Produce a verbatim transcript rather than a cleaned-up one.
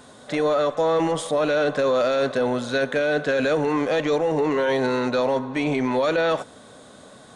وأقاموا الصلاة وآتوا الزكاة لهم أجرهم عند ربهم ولا